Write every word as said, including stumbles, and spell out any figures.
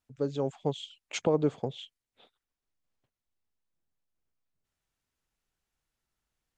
Vas-y, en France. Tu parles de France.